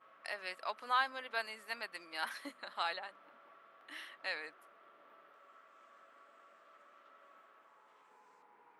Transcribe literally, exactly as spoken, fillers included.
Evet, Oppenheimer'ı ben izlemedim ya halen. Evet.